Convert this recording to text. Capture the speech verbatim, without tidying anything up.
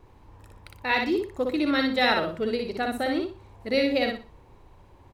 Adi ko Kilimanjaro to leydi Tanzania rewi hen